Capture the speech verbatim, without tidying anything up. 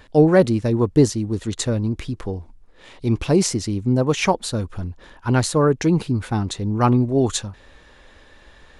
Already they were busy with returning people. In places even there were shops open, and I saw a drinking fountain running water.